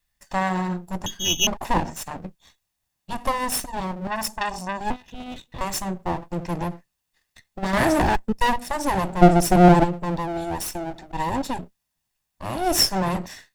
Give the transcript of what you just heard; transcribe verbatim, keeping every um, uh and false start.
está contribuindo com coisa, sabe? Então, assim, nós fazemos que cresça um pouco, entendeu? Mas não tem o que fazer, né? Quando você mora em um condomínio assim muito grande, é isso, né?